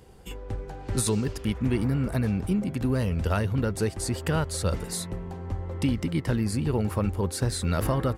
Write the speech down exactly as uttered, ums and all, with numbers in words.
Somit bieten wir Ihnen einen individuellen dreihundertsechzig Grad Service. Die Digitalisierung von Prozessen erfordert